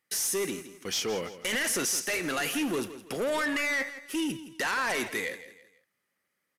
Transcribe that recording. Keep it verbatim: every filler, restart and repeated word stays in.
city. For sure. And that's a statement. Like, he was born there, he died there.